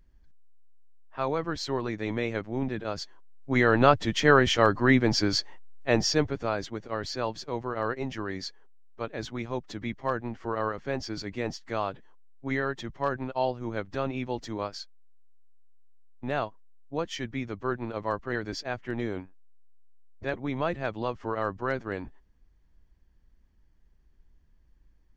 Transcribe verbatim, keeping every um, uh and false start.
However sorely they may have wounded us, we are not to cherish our grievances, and sympathize with ourselves over our injuries, but as we hope to be pardoned for our offenses against God, we are to pardon all who have done evil to us. Now, what should be the burden of our prayer this afternoon? That we might have love for our brethren,